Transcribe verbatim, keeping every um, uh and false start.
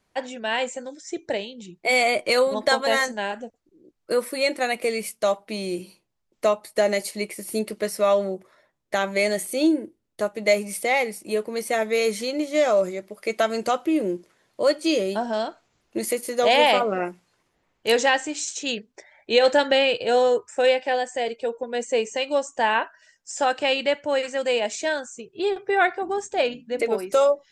demais, você não se prende. É, eu Não tava acontece na, nada. eu fui entrar naqueles top tops da Netflix assim que o pessoal tá vendo assim, top dez de séries, e eu comecei a ver Ginny e Georgia, porque tava em top um. Odiei. Aham. Não sei se você já ouviu É, falar. eu já assisti. E eu também, eu foi aquela série que eu comecei sem gostar, só que aí depois eu dei a chance e o pior que eu gostei Você depois. gostou?